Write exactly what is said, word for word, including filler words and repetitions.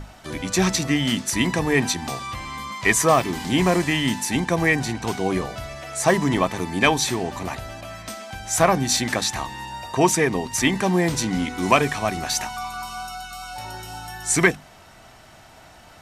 じゅうはちディーイー ツインカムエンジンも エスアールにじゅうディーイー ツインカムエンジンと同様細部にわたる見直しを行い、さらに進化した高性能ツインカムエンジンに生まれ変わりました。すべて